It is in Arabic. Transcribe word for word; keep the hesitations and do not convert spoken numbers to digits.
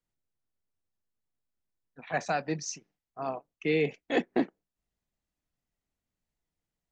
الحاجه ساعه بيبسي. اه اوكي.